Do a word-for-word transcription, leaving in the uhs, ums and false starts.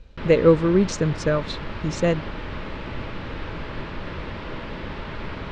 They overreached themselves, he said.